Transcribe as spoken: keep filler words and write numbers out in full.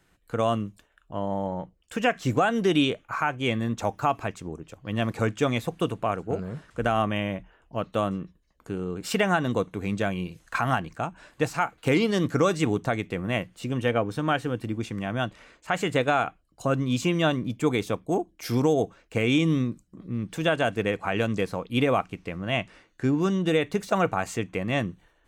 그런 어, 투자 기관들이 하기에는 적합할지 모르죠. 왜냐하면 결정의 속도도 빠르고 네. 그 다음에 어떤 그 실행하는 것도 굉장히 강하니까. 근데 사, 개인은 그러지 못하기 때문에 지금 제가 무슨 말씀을 드리고 싶냐면 사실 제가 건 이십 년 이쪽에 있었고 주로 개인 투자자들에 관련돼서 일해왔기 때문에 그분들의 특성을 봤을 때는